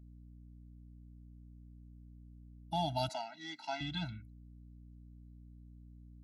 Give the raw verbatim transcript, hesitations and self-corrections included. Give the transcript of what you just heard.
어, 맞아. 이 과일은